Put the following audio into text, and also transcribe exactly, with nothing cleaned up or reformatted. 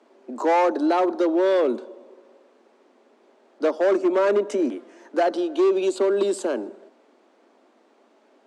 God loved the world, the whole humanity, that he gave his only Son.